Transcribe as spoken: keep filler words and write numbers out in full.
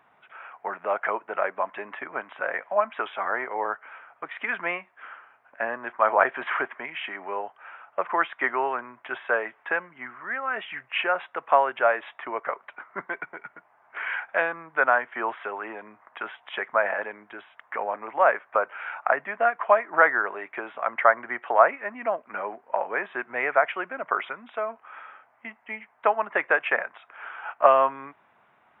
or the coat that I bumped into and say, oh, I'm so sorry, or excuse me. And if my wife is with me, she will, of course, giggle and just say, Tim, you realize you just apologized to a coat. And then I feel silly and just shake my head and just go on with life. But I do that quite regularly because I'm trying to be polite, and you don't know always. It may have actually been a person, so you, you don't want to take that chance. Um,